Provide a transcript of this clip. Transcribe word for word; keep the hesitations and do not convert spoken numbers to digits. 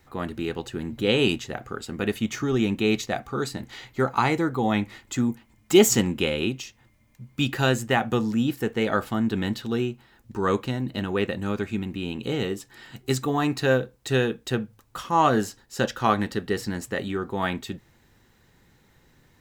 going to be able to engage that person. But if you truly engage that person, you're either going to disengage because that belief that they are fundamentally broken in a way that no other human being is, is going to to to cause such cognitive dissonance that you're going to